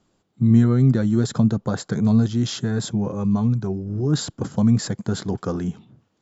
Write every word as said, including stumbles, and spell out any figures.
Mirroring their U S counterparts technology shares were among the worst performing sectors locally